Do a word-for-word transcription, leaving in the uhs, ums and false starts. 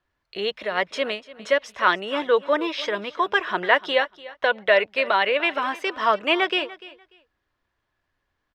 एक राज्य में जब स्थानीय लोगों ने श्रमिकों पर हमला किया, तब डर के मारे वे वहाँ से भागने लगे।